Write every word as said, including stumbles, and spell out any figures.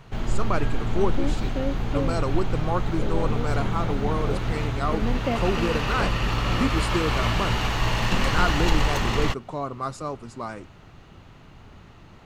Somebody can afford this shit. No matter what the market is doing, no matter how the world is panning out, COVID or not, people still got money. And I literally had to wake up call to myself. It's like,